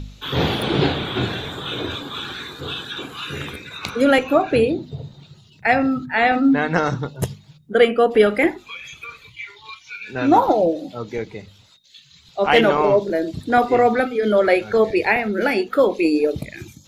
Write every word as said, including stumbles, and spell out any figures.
You like coffee? I'm I'm no no drink coffee, okay? No. No. Okay, okay. Okay, I no know. problem. No problem. You know, like coffee. I am like coffee, okay.